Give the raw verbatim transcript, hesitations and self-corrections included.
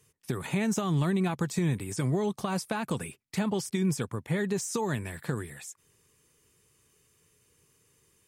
Through hands-on learning opportunities and world-class faculty, Temple students are prepared to soar in their careers.